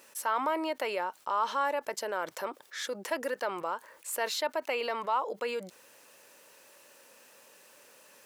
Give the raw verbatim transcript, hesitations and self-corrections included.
सामान्यतया आहारपचनार्थं शुद्धघृतं वा सर्षपतैलं वा उपयुज्य